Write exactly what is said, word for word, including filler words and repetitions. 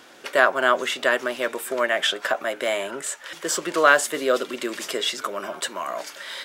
that one out where she dyed my hair before and actually cut my bangs. This will be the last video that we do because she's going home tomorrow.